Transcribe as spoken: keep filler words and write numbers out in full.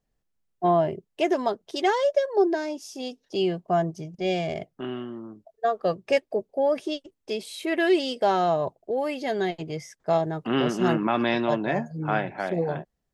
はい。けど、まあ、嫌いでもないしっていう感じで、うん。なんか結構コーヒーって種類が多いじゃないですか。なんかこううんうん。産地と豆のかでね。はい味も。はいはい。そう。